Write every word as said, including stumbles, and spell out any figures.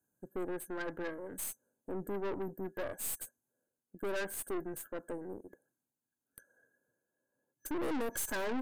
educators and librarians, and do what we do best, get our students what they need. Tune in next time